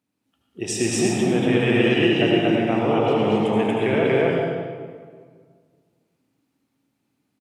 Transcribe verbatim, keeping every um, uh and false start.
Et c'est vous qui m'avez réveillé avec des paroles qui m'ont tourné le cœur.